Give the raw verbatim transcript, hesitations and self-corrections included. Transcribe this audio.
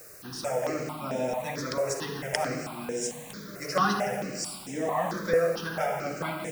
And so one of the things I've always taken in mind is you try things. You're armed to fail, you're trying to